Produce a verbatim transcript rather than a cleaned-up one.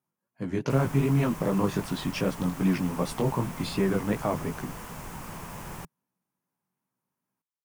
Ветра перемен проносятся сейчас над Ближним Востоком и Северной Африкой.